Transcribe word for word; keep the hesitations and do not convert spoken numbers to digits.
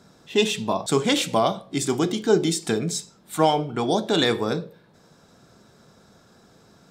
h bar. So h bar is the vertical distance from the water level